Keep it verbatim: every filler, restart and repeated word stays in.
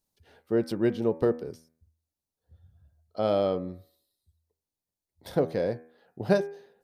for its original purpose. Um, okay. What?